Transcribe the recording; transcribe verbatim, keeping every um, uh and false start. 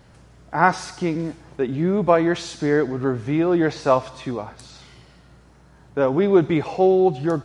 asking that you, by your Spirit, would reveal yourself to us, that we would behold your